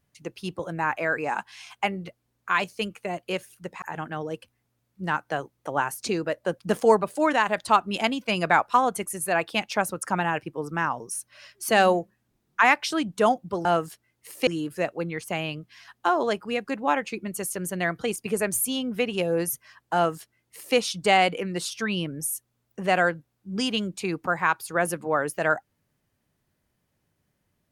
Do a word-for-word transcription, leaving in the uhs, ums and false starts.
to the people in that area. And I think that if the, I don't know, like not the the last two, but the, the four before that have taught me anything about politics is that I can't trust what's coming out of people's mouths. So I actually don't believe believe that when you're saying, oh, like we have good water treatment systems and they're in place, because I'm seeing videos of fish dead in the streams that are leading to perhaps reservoirs that are